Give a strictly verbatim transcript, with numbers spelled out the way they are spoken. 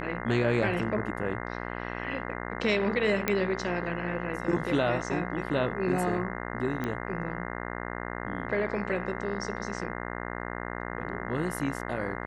Me gagueaste un poquito ahí. Que vos creías que yo escuchaba Lana del Rey todo el tiempo. Un fla, un fla, no, yo diría. No. Mm. Pero comprendo tu suposición. Bueno, vos decís, a ver,